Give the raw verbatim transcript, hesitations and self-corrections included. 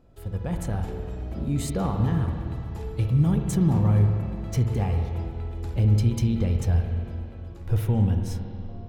For the better, you start now. Ignite tomorrow, today. N T T Data. Performance